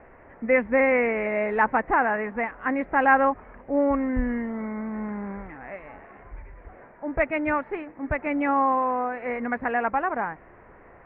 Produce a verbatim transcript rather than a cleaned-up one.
desde la fachada, desde han instalado un eh, un pequeño, sí, un pequeño, eh, no me sale la palabra,